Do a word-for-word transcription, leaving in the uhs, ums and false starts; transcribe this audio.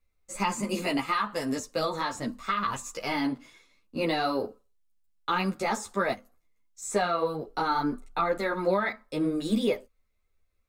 this hasn't even happened. This bill hasn't passed. And, you know, I'm desperate. So um, are there more immediate